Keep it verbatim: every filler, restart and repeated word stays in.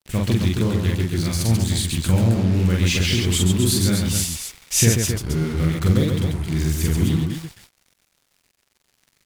Planter le décor il y a quelques instants, nous expliquant où on va aller chercher grosso modo ces indices. Certes, euh, dans les comètes, donc les astéroïdes,